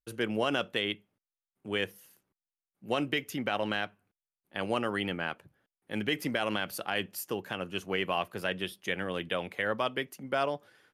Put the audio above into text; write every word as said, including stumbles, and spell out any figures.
there's been one update with one big team battle map and one arena map. And the big team battle maps, I still kind of just wave off because I just generally don't care about big team battle.